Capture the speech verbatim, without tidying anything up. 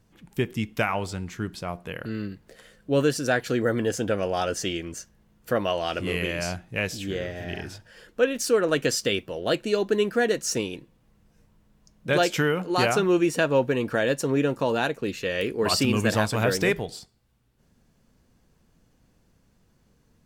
fifty thousand troops out there. Mm. Well, this is actually reminiscent of a lot of scenes from a lot of movies. Yeah, that's true. Yeah. It is. But it's sort of like a staple, like the opening credits scene. That's like, true. Lots yeah. of movies have opening credits, and we don't call that a cliche. Or lots scenes of movies that also have staples.